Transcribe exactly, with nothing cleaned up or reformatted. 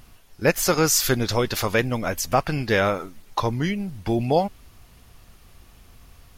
Letzteres findet heute Verwendung als Wappen der Commune Beaumont.